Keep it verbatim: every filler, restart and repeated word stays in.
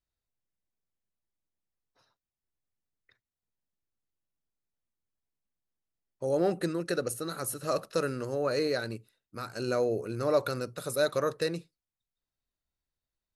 هو ممكن نقول كده، بس انا حسيتها اكتر ان هو ايه يعني، مع لو ان هو لو كان اتخذ اي قرار تاني